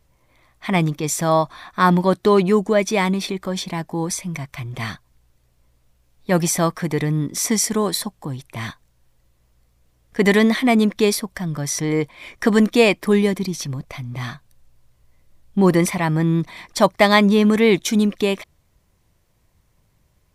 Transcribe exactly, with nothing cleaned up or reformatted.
하나님께서 아무것도 요구하지 않으실 것이라고 생각한다. 여기서 그들은 스스로 속고 있다. 그들은 하나님께 속한 것을 그분께 돌려드리지 못한다. 모든 사람은 적당한 예물을 주님께